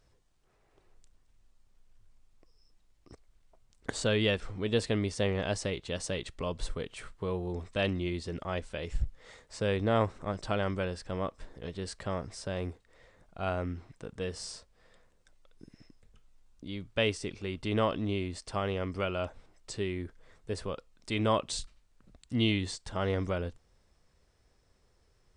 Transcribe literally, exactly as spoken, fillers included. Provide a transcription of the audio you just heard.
So yeah, we're just going to be saying S H S H blobs, which we'll then use in iFaith. So now our tile umbrellas come up. I just can't saying um, that this. You basically do not use tiny umbrella to this. What do not use tiny umbrella